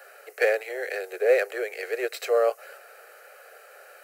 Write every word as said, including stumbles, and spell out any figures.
Pan here, and today I'm doing a video tutorial